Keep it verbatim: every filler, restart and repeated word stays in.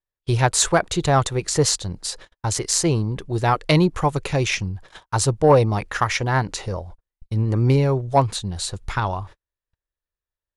He had swept it out of existence, as it seemed, without any provocation, as a boy might crush an ant-hill, in the mere wantonness of power.